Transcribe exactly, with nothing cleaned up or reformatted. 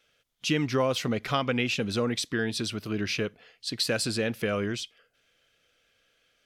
Jim draws from a combination of his own experiences with leadership, successes and failures,